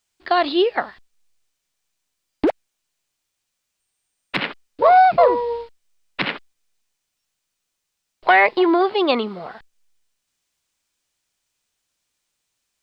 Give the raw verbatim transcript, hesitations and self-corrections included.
got here? Why aren't you moving anymore?